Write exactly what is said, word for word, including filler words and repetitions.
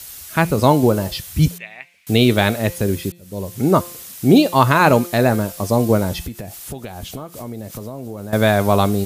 Hát az angolnás pite néven egyszerűsített dolog. Na, mi a három eleme az angolnás pite fogásnak, aminek az angol neve valami